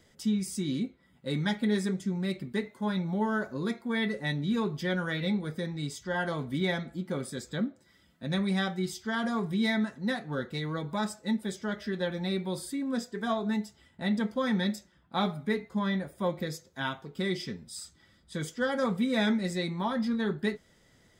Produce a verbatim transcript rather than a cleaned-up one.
T C, a mechanism to make Bitcoin more liquid and yield generating within the Strato V M ecosystem. And then we have the Strato V M Network, a robust infrastructure that enables seamless development and deployment of Bitcoin-focused applications. So Strato V M is a modular bit